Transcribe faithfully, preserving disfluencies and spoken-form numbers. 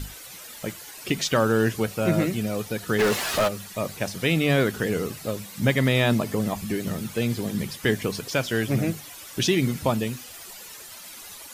like Kickstarters with uh, mm-hmm. you know, the creator of, of Castlevania, the creator of, of Mega Man, like going off and doing their own things and wanting to make spiritual successors mm-hmm. and then receiving funding.